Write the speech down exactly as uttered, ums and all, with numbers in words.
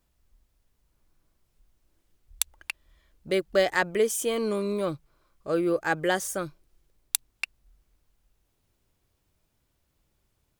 Bekpe ablesien nonyo oyo ablasan.